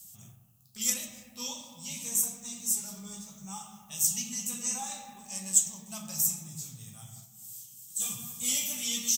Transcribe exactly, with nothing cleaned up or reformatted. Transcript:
Clear है? तो ये कह सकते हैं कि सी डब्ल्यू एच अपना एसिडिक नेचर दे रहा है और एन एच टू अपना बेसिक नेचर दे रहा है। चलो एक रिएक्शन